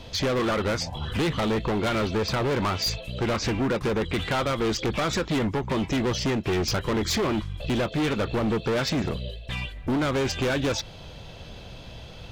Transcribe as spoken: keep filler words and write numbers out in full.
demasiado largas, déjale con ganas de saber más, pero asegúrate de que cada vez que pase tiempo contigo siente esa conexión, y la pierda cuando te has ido. Una vez que hayas